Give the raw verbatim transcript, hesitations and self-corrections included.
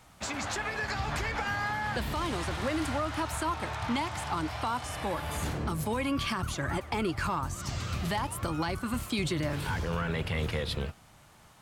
She's chipping the goalkeeper! The finals of Women's World Cup Soccer, next on Fox Sports. Avoiding capture at any cost. That's the life of a fugitive. I can run, they can't catch me.